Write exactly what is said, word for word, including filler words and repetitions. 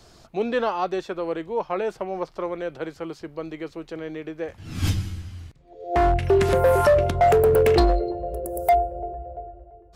ಮುಂದಿನ ಆದೇಶದವರೆಗೂ ಹಳೆ ಸಮವಸ್ತ್ರವನ್ನೇ ಧರಿಸಲು ಸಿಬ್ಬಂದಿಗೆ ಸೂಚನೆ ನೀಡಿದೆ.